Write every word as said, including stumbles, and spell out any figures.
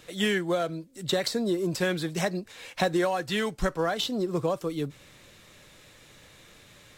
You, um, Jackson, you, in terms of hadn't had the ideal preparation, you, look, I thought you...